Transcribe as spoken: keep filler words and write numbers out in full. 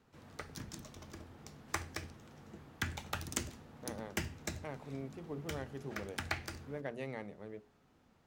อ่าอ่าอ่าคุณที่คุณพูดมาคือถูกหมดเลยเรื่องการแย่งงานเนี่ยมันเป็น